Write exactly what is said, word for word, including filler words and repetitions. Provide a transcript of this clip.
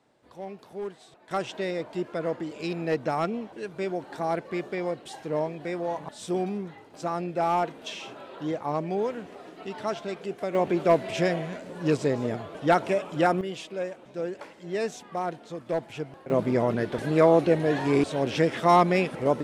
Konkurs každé ekipa robí jiný dan. Bylo karpy, bylo pstrong, bylo sum, zandarč i amur. I každá ekipa robí dobře jedzenie. Jak ja myślę, to jest bardzo dobrze robione. My odemy je z orzechami,